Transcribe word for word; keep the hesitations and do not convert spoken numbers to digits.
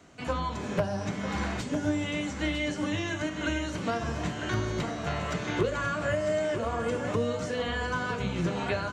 Come back to these days with a blue smile. But I read all your books and I've even got